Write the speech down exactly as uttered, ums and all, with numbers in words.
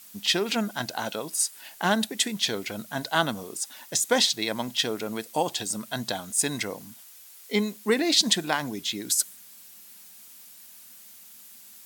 children and adults, and between children and animals, especially among children with autism and Down syndrome. In relation to language use,